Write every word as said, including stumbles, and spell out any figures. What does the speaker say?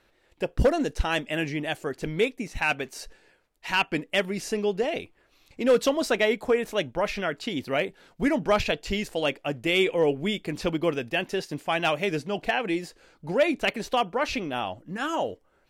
to put in the time, energy, and effort to make these habits happen every single day. You know, it's almost like I equate it to like brushing our teeth, right? We don't brush our teeth for like a day or a week until we go to the dentist and find out, hey, there's no cavities. Great, I can stop brushing now. No,